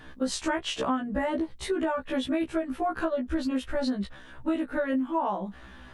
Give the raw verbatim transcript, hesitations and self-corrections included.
Was stretched on bed, two doctors, matron, four colored prisoners present, Whitaker and Hall.